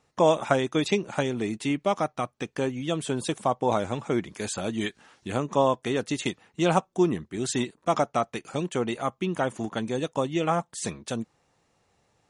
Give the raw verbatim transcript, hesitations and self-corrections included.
個係據稱係嚟自巴格達迪嘅語音信息發佈係響去年嘅十一月，而響個幾日之前，伊拉克官員表示巴格達迪響敘利亞邊界附近嘅一個伊拉克城鎮